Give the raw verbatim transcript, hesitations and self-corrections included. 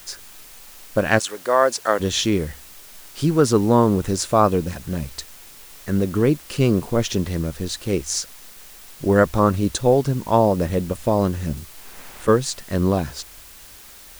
But as regards Ardashir, he was alone with his father that night, and the great king questioned him of his case, whereupon he told him all that had befallen him, first and last.